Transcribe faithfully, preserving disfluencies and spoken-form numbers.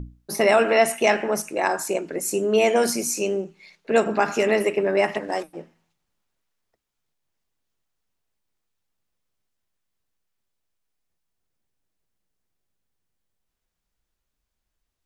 Me gustaría volver a esquiar como esquiaba siempre, sin miedos y sin preocupaciones de que me voy a hacer daño.